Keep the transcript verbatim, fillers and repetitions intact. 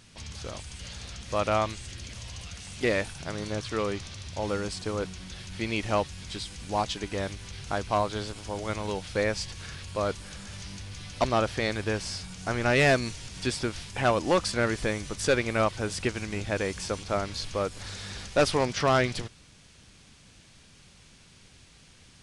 So, but um, yeah, I mean that's really all there is to it. If you need help, just watch it again. I apologize if I went a little fast, but I'm not a fan of this. I mean, I am just of how it looks and everything, but setting it up has given me headaches sometimes. But that's what I'm trying to